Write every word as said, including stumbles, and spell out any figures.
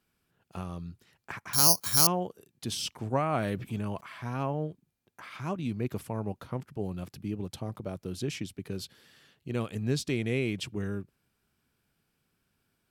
Um, how how describe, you know, how how do you make a farmer comfortable enough to be able to talk about those issues? Because, you know, in this day and age where